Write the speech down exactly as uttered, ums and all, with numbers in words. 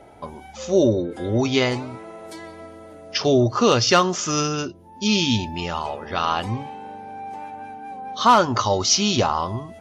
复无烟。楚客相思一渺然，汉口夕阳